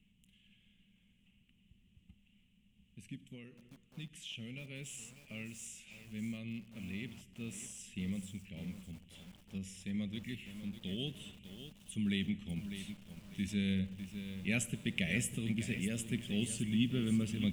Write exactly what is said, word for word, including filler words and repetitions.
Es gibt wohl nichts Schöneres, als wenn man erlebt, dass jemand zum Glauben kommt. Dass jemand wirklich von Tod zum Leben kommt. Diese erste Begeisterung, diese erste große Liebe, wenn man das